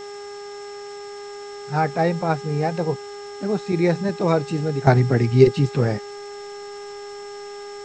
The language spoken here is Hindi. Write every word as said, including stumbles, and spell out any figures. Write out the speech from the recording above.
हाँ टाइम पास नहीं यार, देखो देखो सीरियसनेस तो हर चीज में दिखानी पड़ेगी, ये चीज तो है।